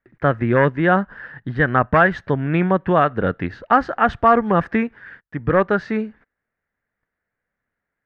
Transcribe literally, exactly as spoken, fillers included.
τα διόδια για να πάει στο μνήμα του άντρα της. Ας, ας πάρουμε αυτή την πρόταση